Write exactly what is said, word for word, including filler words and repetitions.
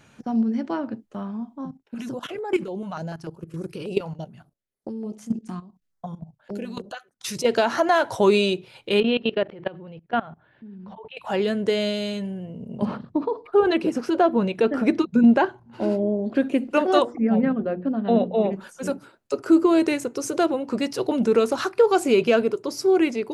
그래서 한번 해 봐야겠다. 아 벌써 그리고 할 말이 너무 많아져. 그리고 그렇게 애기 엄마면. 어 진짜. 어. 그리고 어. 딱 주제가 하나 거의 애 얘기가 되다 보니까 음. 거기 관련된 표현을 계속 쓰다 보니까 네. 그게 또 는다? 어 그렇게 그럼 또 하나씩 어. 영역을 넓혀 나가는 거지. 어어. 그래서 그치? 또 그거에 대해서 또 쓰다 보면 그게 쪼금 늘어서 학교 가서 얘기하기도 또 수월해지고